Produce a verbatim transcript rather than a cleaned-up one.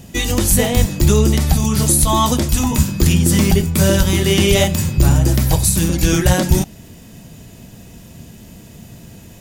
Tu nous aimes, donner toujours sans retour, briser les peurs et les haines, par la force de l'amour.